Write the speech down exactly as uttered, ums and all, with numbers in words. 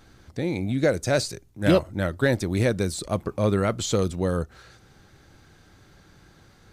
thing. You got to test it. Now, yep. now, granted, we had this upper, other episodes where